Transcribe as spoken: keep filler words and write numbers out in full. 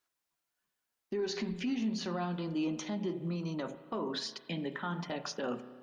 There is confusion surrounding the intended meaning of "post" in the context of